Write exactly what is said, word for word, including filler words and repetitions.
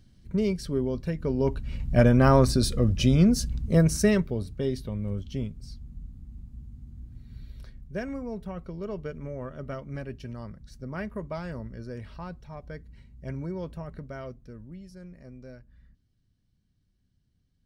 techniques, we will take a look at analysis of genes and samples based on those genes. Then we will talk a little bit more about metagenomics. The microbiome is a hot topic, and we will talk about the reason and the